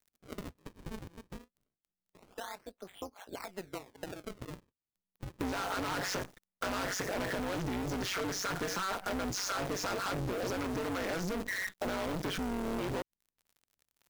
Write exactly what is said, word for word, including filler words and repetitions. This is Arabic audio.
الساعة ستة الصبح لحد الظهر. لا أنا عكسك أنا عكسك أنا كان والدي ينزل الشغل الساعة تسعة، أنا من الساعة تسعة لحد أذان الظهر ما يأذن أنا ما قمتش من